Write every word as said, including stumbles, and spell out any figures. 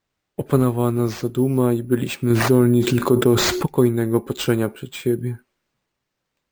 "Opanowała nas zaduma i byliśmy zdolni tylko do spokojnego patrzenia przed siebie."